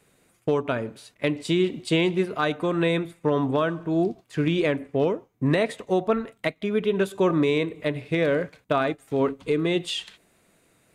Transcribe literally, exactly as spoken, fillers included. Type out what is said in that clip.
four times and ch change these icon names from one, two, three and four. Next, open activity underscore main and here type for image